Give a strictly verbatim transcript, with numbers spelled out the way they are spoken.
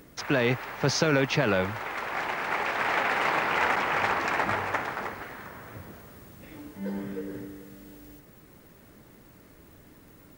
Display for solo cello.